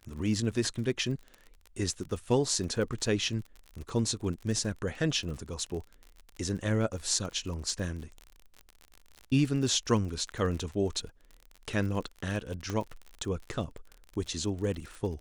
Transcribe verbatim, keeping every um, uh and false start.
The reason of this conviction is that the false interpretation and consequent misapprehension of the gospel is an error of such long standing. Even the strongest current of water cannot add a drop to a cup which is already full.